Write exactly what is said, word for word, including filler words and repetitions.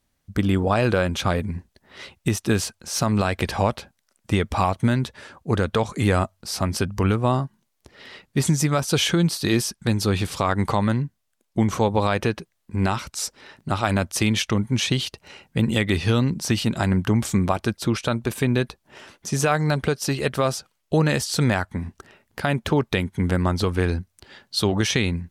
Billy Wilder entscheiden. Ist es Some Like It Hot, The Apartment oder doch eher Sunset Boulevard? Wissen Sie, was das Schönste ist, wenn solche Fragen kommen? Unvorbereitet, nachts, nach einer zehn-Stunden-Schicht, wenn Ihr Gehirn sich in einem dumpfen Wattezustand befindet? Sie sagen dann plötzlich etwas, ohne es zu merken. Kein Toddenken, wenn man so will. So geschehen.